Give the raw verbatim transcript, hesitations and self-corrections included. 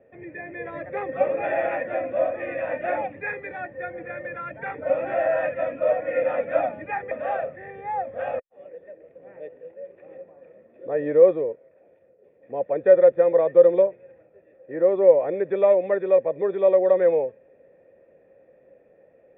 ఈరోజు మా పంచాయతీరాజ్ ఛాంబర్ ఆధ్వర్యంలో ఈరోజు అన్ని జిల్లా ఉమ్మడి జిల్లాలు పదమూడు జిల్లాల్లో కూడా మేము